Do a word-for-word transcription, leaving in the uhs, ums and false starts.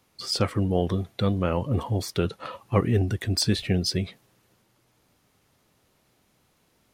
Saffron Walden, Dunmow and Halstead are in the constituency.